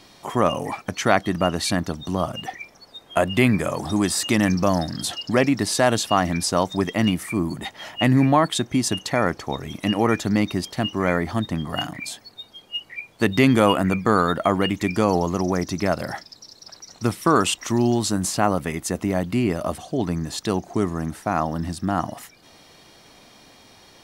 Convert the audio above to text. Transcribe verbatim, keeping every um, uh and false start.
Crow, attracted by the scent of blood. A dingo who is skin and bones, ready to satisfy himself with any food, and who marks a piece of territory in order to make his temporary hunting grounds. The dingo and the bird are ready to go a little way together. The first drools and salivates at the idea of holding the still quivering fowl in his mouth.